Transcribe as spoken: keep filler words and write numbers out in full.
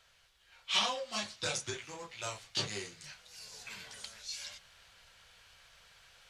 How much does the Lord love Kenya?